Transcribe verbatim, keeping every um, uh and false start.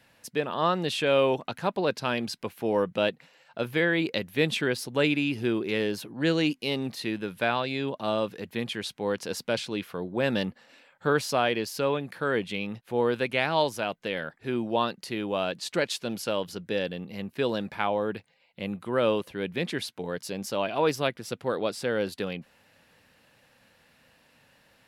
It's been on the show a couple of times before, but a very adventurous lady who is really into the value of adventure sports, especially for women. Her site is so encouraging for the gals out there who want to uh, stretch themselves a bit and, and feel empowered and grow through adventure sports. And so I always like to support what Sarah is doing.